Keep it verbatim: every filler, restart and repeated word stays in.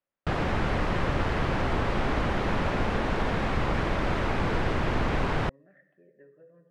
Le marquet de revendication.